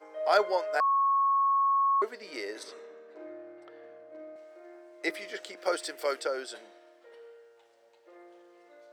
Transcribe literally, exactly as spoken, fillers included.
I want that. Over the years, if you just keep posting photos and